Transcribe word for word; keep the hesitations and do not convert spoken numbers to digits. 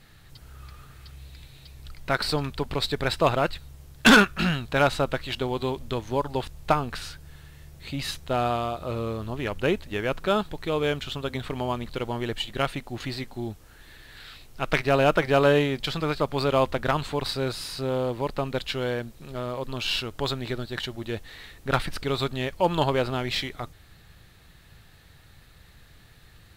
tak som to proste prestal hrať. Teraz sa taktiež do, do, do World of Tanks chystá uh, nový update, deviatka, pokiaľ viem, čo som tak informovaný, ktoré budem vylepšiť grafiku, fyziku a tak ďalej a tak ďalej. Čo som tak zatiaľ pozeral, tak Ground Forces uh, War Thunder, čo je uh, odnož pozemných jednotiek, čo bude graficky rozhodne o mnoho viac najvyšší.